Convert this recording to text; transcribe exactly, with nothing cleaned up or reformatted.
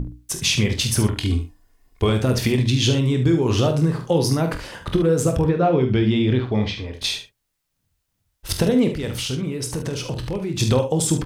śmierci córki. Poeta twierdzi, że nie było żadnych oznak, które zapowiadałyby jej rychłą śmierć. W terenie pierwszym jest też odpowiedź do osób